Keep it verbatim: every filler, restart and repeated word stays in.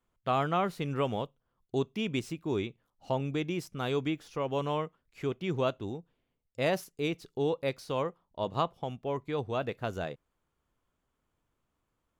Turner চিণ্ড্ৰমত অতি বেছিকৈ সংবেদী স্নায়ৱিক শ্ৰৱণৰ ক্ষতি হোৱাটো এছ এইচ অ’ এক্সৰ অভাৱ সম্পৰ্কীয় হোৱা দেখা যায়।